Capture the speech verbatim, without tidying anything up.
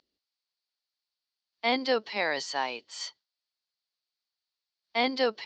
Endoparasites. Endop